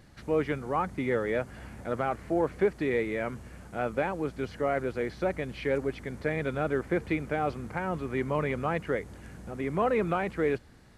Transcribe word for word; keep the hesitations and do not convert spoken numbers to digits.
Explosion rocked the area at about four fifty a m Uh, that was described as a second shed which contained another fifteen thousand pounds of the ammonium nitrate. Now, the ammonium nitrate is